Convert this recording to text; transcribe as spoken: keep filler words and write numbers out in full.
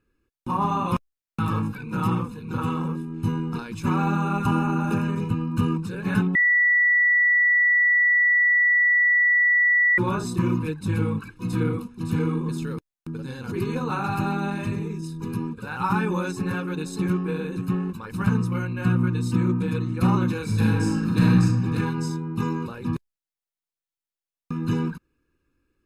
Oh, enough, enough, enough. I try to em- I was stupid too, too, too. It's true. But then I realized that I was never this stupid. My friends were never this stupid. Y'all are just dense, dense, dense. Like